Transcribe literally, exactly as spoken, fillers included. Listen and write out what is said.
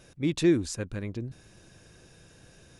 "Me too," said Pennington.